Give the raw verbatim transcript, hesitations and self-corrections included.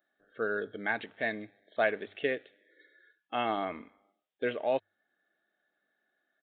for the Magic Pen side of his kit. Um, there's also